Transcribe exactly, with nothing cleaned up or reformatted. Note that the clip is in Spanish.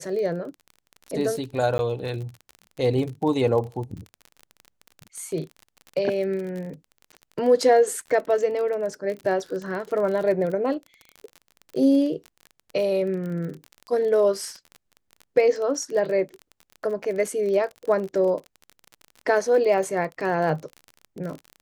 salida, ¿no? Sí, Entonces, sí, claro, el, el input y el output. sí. em, Muchas capas de neuronas conectadas, pues, ajá, forman la red neuronal. Y em, con los pesos, la red como que decidía cuánto caso le hace a cada dato, ¿no?